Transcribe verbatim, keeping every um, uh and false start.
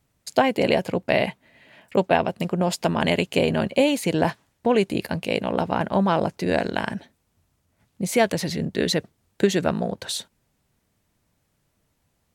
Taiteilijat rupeaa, rupeavat niin kuin nostamaan eri keinoin, ei sillä politiikan keinolla, vaan omalla työllään. Niin sieltä se syntyy se pysyvä muutos.